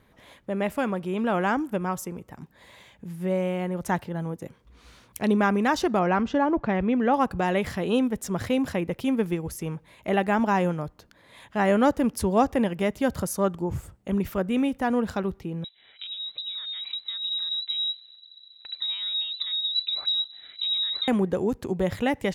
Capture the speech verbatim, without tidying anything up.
ומאיפה הם מגיעים לעולם ומה עושים איתם. ואני רוצה להכיר לנו את זה. אני מאמינה שבעולם שלנו קיימים לא רק בעלי חיים וצמחים, חיידקים ווירוסים, אלא גם רעיונות. רעיונות הם צורות אנרגטיות חסרות גוף. הם נפרדים מאיתנו לחלוטין. מודעות, ובהחלט יש